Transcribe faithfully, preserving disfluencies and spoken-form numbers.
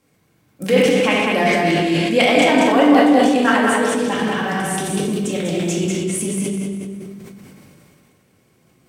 Wirklichkeit widerspiegelt. Wir Eltern wollen natürlich immer alles richtig machen, aber das Leben mit der Realität, sie sieht.